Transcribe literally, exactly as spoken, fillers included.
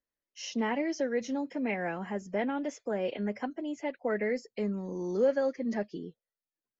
Schnatter's original Camaro has been on display in the company's headquarters in Louisville, Kentucky.